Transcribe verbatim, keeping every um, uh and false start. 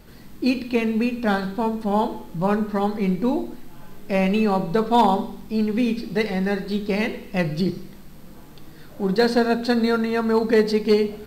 It can be transformed from one form into any of the form in which the energy can exist. ऊर्जा संरक्षण नियम એવું કહે છે કે